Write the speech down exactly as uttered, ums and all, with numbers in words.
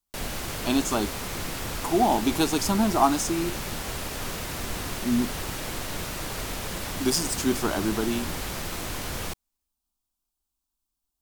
And it's like, cool, because like sometimes honestly, this is the truth for everybody.